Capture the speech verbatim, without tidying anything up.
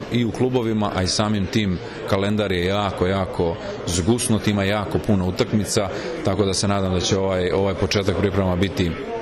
i u klubovima, a i samim tim kalendar je jako, jako zgusnut, ima jako puno utakmica, tako da se nadam da će ovaj, ovaj početak priprema biti